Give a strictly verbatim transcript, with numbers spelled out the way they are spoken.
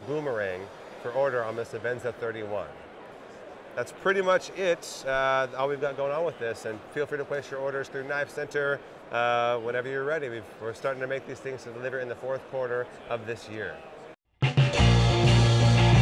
boomerang for order on this Avenza thirty-one. That's pretty much it, uh, all we've got going on with this, and feel free to place your orders through Knife Center uh, whenever you're ready. We've, we're starting to make these things to deliver in the fourth quarter of this year.